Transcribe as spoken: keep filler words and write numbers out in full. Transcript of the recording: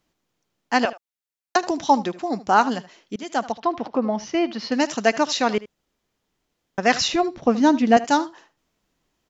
Alors, pour bien comprendre de quoi on parle, il est important pour commencer de se mettre d'accord sur les... La version provient du latin